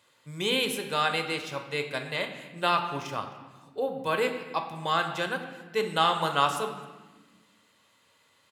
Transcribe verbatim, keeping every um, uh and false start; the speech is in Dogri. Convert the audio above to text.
में इस गाने दे शब्दें कन्नै नाखुश आं। ओह् बड़े अपमानजनक ते नामनासब न।